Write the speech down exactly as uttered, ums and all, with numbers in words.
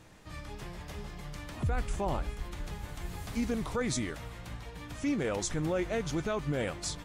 Fact five. Even crazier. Females can lay eggs without males.